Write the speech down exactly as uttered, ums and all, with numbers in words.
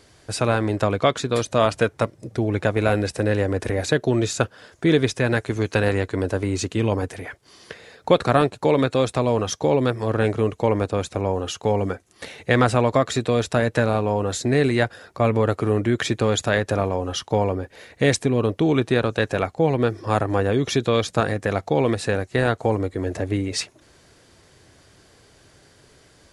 Tässä lämmintä oli kaksitoista astetta, tuuli kävi lännestä neljä metriä sekunnissa, pilvistä ja näkyvyyttä neljäkymmentäviisi kilometriä. Kotkarankki kolmetoista, lounas kolme, Orrengrund kolmetoista, lounas kolme. Emäsalo kaksitoista, etelä-lounas neljä, Kalbodagrund yksitoista, etelä-lounas kolme. Eestiluodon tuulitiedot etelä kolme, Harmaja yksitoista, etelä kolme, selkeää kolmekymmentäviisi.